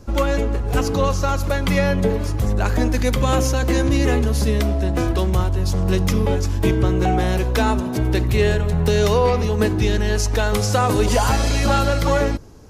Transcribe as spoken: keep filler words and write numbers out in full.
Las cosas pendientes, la gente que pasa, que mira y no siente. Tomates, lechugas y pan del mercado. Te quiero, te odio, me tienes cansado. Y arriba del puente